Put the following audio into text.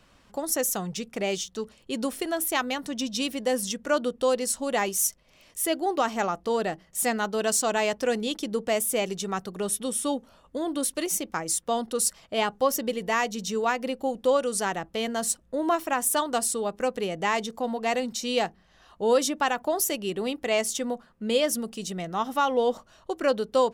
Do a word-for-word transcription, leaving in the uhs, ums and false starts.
concessão de crédito e do financiamento de dívidas de produtores rurais. Segundo a relatora, senadora Soraya Tronic, do P S L de Mato Grosso do Sul, um dos principais pontos é a possibilidade de o agricultor usar apenas uma fração da sua propriedade como garantia. Hoje, para conseguir um empréstimo, mesmo que de menor valor, o produtor